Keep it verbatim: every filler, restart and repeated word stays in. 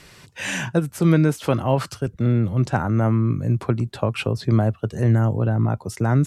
Also zumindest von Auftritten, unter anderem in Polit-Talkshows wie Maybrit Illner oder Markus Lanz.